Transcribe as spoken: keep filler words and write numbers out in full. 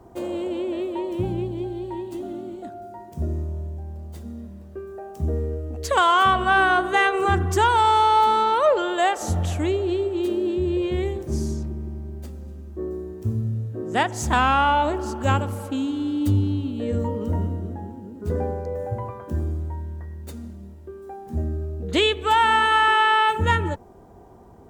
Taller than the tallest trees. That's how it's gotta feel. Deeper than the